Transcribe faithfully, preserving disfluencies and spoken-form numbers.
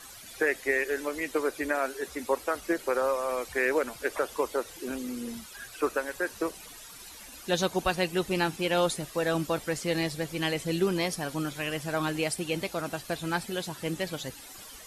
sé que el movimiento vecinal es importante para que, bueno, estas cosas mmm, surtan efecto. Los ocupas del club financiero se fueron por presiones vecinales el lunes. Algunos regresaron al día siguiente con otras personas y los agentes los echaron.